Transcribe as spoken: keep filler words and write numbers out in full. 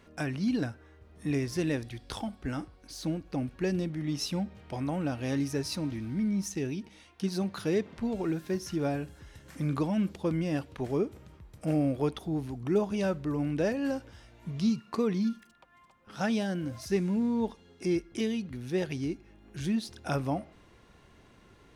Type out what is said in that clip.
À Lille, les élèves du Tremplin sont en pleine ébullition pendant la réalisation d'une mini-série qu'ils ont créée pour le festival. Une grande première pour eux. On retrouve Gloria Blondel, Guy Colli, Ryan Zemmour et Éric Verrier juste avant